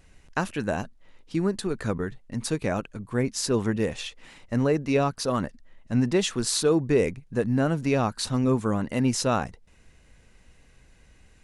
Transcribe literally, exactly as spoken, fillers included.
After that, he went to a cupboard and took out a great silver dish, and laid the ox on it, and the dish was so big that none of the ox hung over on any side.